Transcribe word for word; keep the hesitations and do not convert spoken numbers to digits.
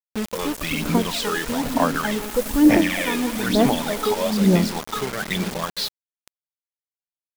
of the cerebral artery, and there's smaller claws like these little kuna infarcts.